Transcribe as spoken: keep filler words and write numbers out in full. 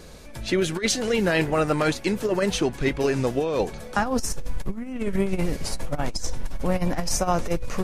She was recently named one of the most influential people in the world. I was really, really surprised when I saw they put